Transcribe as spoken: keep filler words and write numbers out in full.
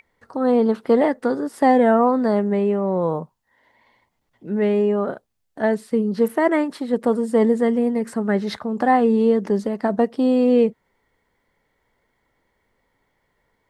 Com ele, porque ele é todo serião, né? Meio, meio assim, diferente de todos eles ali, né? Que são mais descontraídos. E acaba que